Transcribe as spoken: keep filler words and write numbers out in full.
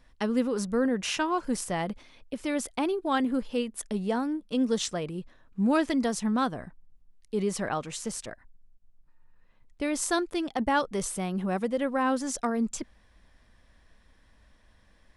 I believe it was Bernard Shaw who said, if there is anyone who hates a young English lady more than does her mother, it is her elder sister. There is something about this saying, however, that arouses our antipathy.